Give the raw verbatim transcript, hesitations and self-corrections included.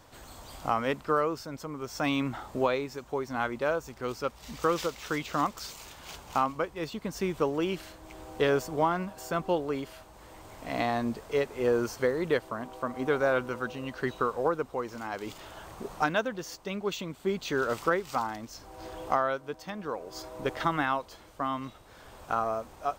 Um, it grows in some of the same ways that poison ivy does. It grows up, grows up tree trunks. Um, but as you can see, the leaf is one simple leaf, and it is very different from either that of the Virginia creeper or the poison ivy. Another distinguishing feature of grapevines are the tendrils that come out from uh, uh,